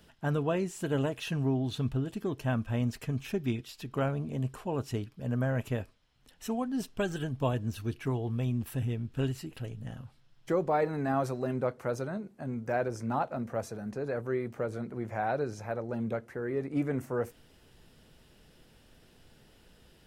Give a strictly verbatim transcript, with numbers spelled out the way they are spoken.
and the ways that election rules and political campaigns contribute to growing inequality in America. So what does President Biden's withdrawal mean for him politically now? Joe Biden now is a lame duck president, and that is not unprecedented. Every president that we've had has had a lame duck period, even for a